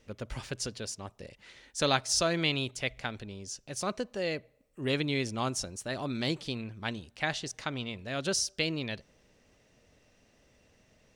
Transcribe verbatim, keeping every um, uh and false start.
but the profits are just not there. So like so many tech companies, it's not that their revenue is nonsense. They are making money. Cash is coming in. They are just spending it